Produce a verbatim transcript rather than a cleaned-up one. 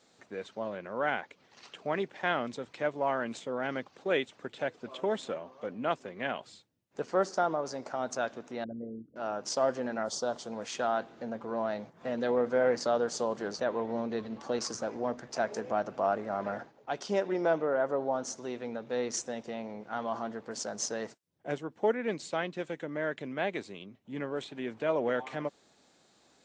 this while in Iraq. twenty pounds of Kevlar and ceramic plates protect the torso, but nothing else. The first time I was in contact with the enemy, uh, sergeant in our section was shot in the groin, and there were various other soldiers that were wounded in places that weren't protected by the body armor. I can't remember ever once leaving the base thinking I'm one hundred percent safe. As reported in Scientific American magazine, University of Delaware chemical